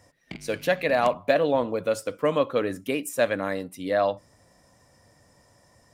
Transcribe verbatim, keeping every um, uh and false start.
So check it out. Bet along with us. The promo code is Gate seven I N T L.